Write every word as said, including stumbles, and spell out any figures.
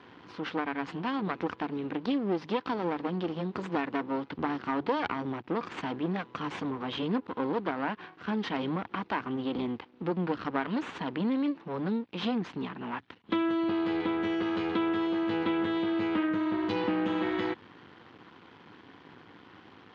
Катышуучулар арасында алматылыктар менен бирге өзге калалардан келген кыздар да болду. Байкауда алматылык Сабина Касымова жеңип, Улуу Дала ханшайымы атагын иеленди. Бүгүнкү кабарыбыз Сабина мен онун жеңисине арналат.